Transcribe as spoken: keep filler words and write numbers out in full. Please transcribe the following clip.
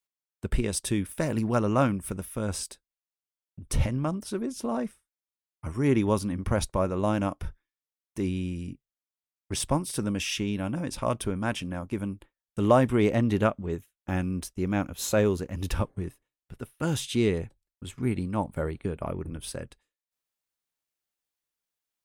the P S two fairly well alone for the first ten months of its life. I really wasn't impressed by the lineup. The response to the machine, I know it's hard to imagine now given the library it ended up with and the amount of sales it ended up with, but the first year was really not very good, I wouldn't have said.